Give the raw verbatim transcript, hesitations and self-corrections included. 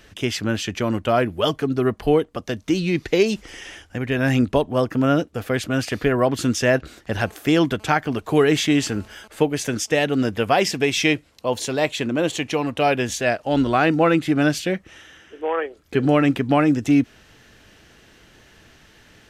Education Minister John O'Dowd welcomed the report, but the D U P, they were doing anything but welcoming it. The First Minister, Peter Robinson, said it had failed to tackle the core issues and focused instead on the divisive issue of selection. The Minister, John O'Dowd, is uh, on the line. Morning to you, Minister. Good morning. Good morning, good morning. The D U P